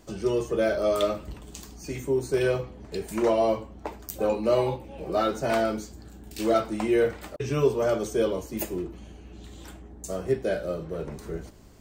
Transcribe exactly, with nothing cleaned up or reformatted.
Jewels for that uh, seafood sale. If you all don't know, a lot of times throughout the year, Jewels will have a sale on seafood. Uh, hit that uh, button, Chris.